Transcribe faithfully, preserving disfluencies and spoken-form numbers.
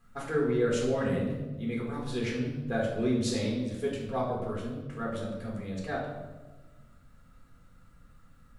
After we are sworn in, you make a proposition that William Sain is a fit and proper person to represent the company as captain.